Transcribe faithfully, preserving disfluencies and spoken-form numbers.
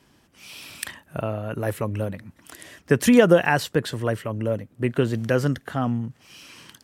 uh, lifelong learning. There are three other aspects of lifelong learning because it doesn't come